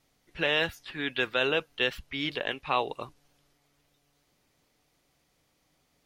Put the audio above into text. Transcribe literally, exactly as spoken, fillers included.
players to develop their speed and power.